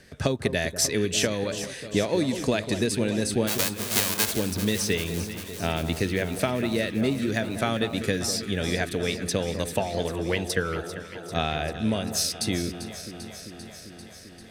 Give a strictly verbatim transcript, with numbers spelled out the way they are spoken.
Pokedex, it would show, you know, oh, you've collected this one and this one, you know, this one's missing um, because you haven't found it yet. And maybe you haven't found it because, you know, you have to wait until the fall or winter uh, months to